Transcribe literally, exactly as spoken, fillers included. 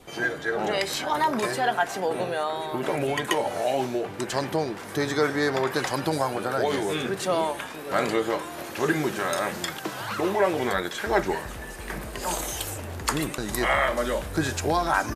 제가, 제가 그래, 시원한 무채랑 같이 먹으면. 이거 딱 먹으니까, 어, 뭐. 그 전통, 돼지갈비에 먹을 땐 전통 광고잖아요. 어, 음. 그렇죠. 나는 그래서 절임무 있잖아. 동그란 거보다 난 채가 좋아. 음. 이게. 아, 맞아. 그치, 조화가 안 돼.